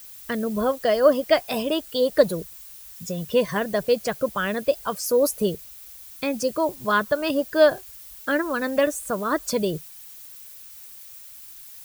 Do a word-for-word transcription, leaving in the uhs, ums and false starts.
अनुभव कयो हिक अहिड़े केक जो, जंहिंखे हर दफ़े चक पाइण ते अफ़सोस थिए ऐं जेको वात में हिक अणवणंदड़ सवादु छॾे।